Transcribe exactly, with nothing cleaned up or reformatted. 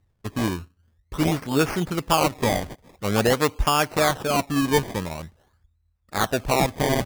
with you. Please listen to the podcast on whatever podcast app you listen on. Apple Podcasts,